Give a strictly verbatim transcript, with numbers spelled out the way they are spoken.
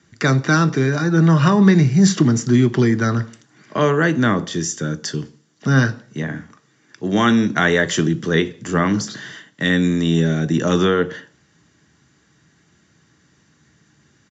Cantante, I don't know, how many instruments do you play, Dana? Oh, right now just uh, two. Ah. Yeah. One I actually play drums, and the uh, the other